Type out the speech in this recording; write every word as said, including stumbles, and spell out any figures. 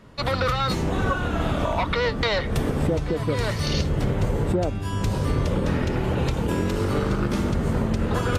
Bundaran. Oke. Siap, siap, siap. Siap.